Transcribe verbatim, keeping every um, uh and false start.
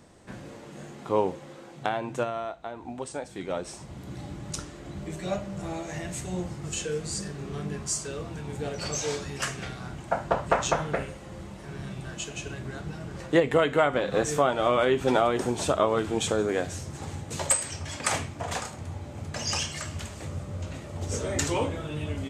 Cool. And, uh, and what's next for you guys? We've got uh, a handful of shows in London still, and then we've got a couple in, uh, in Germany. And then uh, should, should I grab that? Or? Yeah, go grab it. It's fine. I'll even I'll even sh I'll even show the guests. Very cool.